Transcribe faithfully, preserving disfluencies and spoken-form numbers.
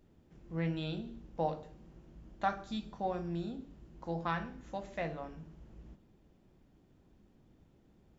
Renee bought Takikomi Gohan for Fallon